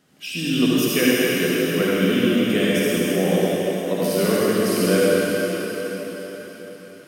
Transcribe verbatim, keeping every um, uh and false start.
She looked skeptically when leaning against the wall, observing his left.